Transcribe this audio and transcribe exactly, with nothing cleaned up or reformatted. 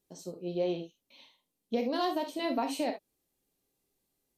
jsou i jejich. Jakmile začne vaše